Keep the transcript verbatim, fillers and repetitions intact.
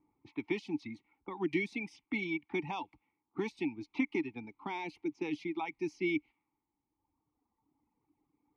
deficiencies, but reducing speed could help. Kristen was ticketed in the crash, but says she'd like to see